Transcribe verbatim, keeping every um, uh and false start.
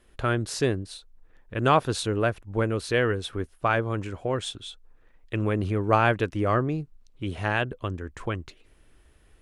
time since, an officer left Buenos Aires with five hundred horses, and when he arrived at the army, he had under twenty.